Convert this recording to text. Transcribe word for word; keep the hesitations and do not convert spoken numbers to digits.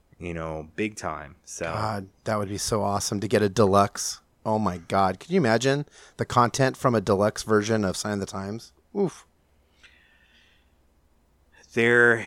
you know, big time. So God, that would be so awesome to get a deluxe. Oh my God. Can you imagine the content from a deluxe version of Sign of the Times? Oof. There